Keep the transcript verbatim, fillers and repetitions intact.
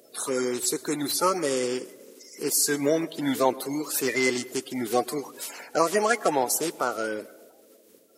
entre ce que nous sommes et, et ce monde qui nous entoure, ces réalités qui nous entourent. Alors j'aimerais commencer par, euh,